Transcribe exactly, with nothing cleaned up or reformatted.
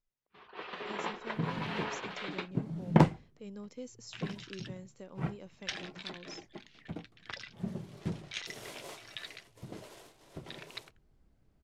As the family moves into their new home, they notice strange events that only affect their cows.